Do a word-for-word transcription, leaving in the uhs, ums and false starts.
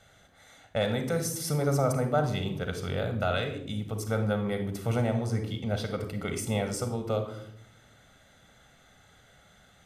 No i to jest w sumie to, co nas najbardziej interesuje dalej i pod względem jakby tworzenia muzyki i naszego takiego istnienia ze sobą, to